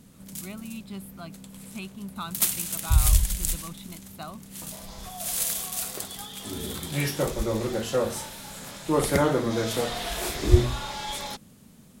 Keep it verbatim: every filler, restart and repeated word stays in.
really just like taking time to think about the devotion itself. Ništa, pa dobro, dešava se. To se radimo dešava.